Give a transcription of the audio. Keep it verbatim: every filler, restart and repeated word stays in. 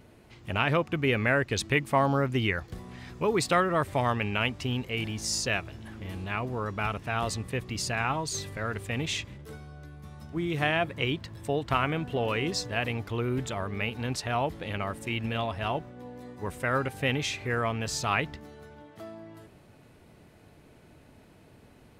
And I hope to be America's Pig Farmer of the Year. Well, we started our farm in nineteen eighty-seven, and now we're about one thousand fifty sows, fair to finish. We have eight full-time employees. That includes our maintenance help and our feed mill help. We're fair to finish here on this site.